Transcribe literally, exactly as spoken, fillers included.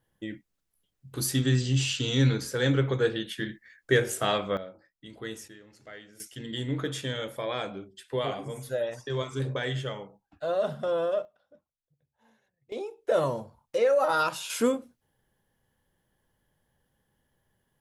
Possíveis destinos. Você lembra quando a gente pensava em conhecer uns países que ninguém nunca tinha falado? Tipo, ah, Pois vamos é. conhecer o Azerbaijão. Aham. Então, eu acho